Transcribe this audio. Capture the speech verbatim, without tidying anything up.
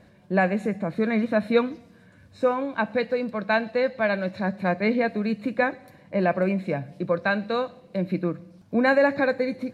la desestacionalización son aspectos importantes para nuestra estrategia turística en la provincia y, por tanto, en Fitur. Una de las características